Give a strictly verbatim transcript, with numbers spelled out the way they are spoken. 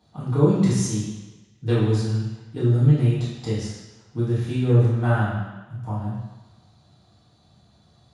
On going to see, there was an illuminated disc with the figure of a man upon it.